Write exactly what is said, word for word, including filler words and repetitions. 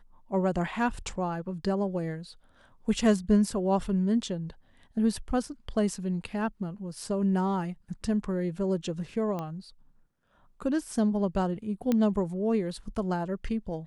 or rather half-tribe of Delawares, which has been so often mentioned, and whose present place of encampment was so nigh the temporary village of the Hurons, could assemble about an equal number of warriors with the latter people.